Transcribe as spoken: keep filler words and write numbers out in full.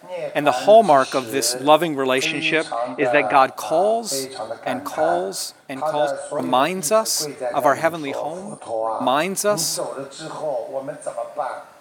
And the hallmark of this loving relationship is that God calls and calls and calls, reminds us of our heavenly home, reminds us